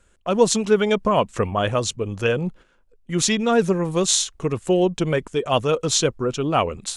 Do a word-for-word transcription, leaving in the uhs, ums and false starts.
I wasn't living apart from my husband then. You see, neither of us could afford to make the other a separate allowance.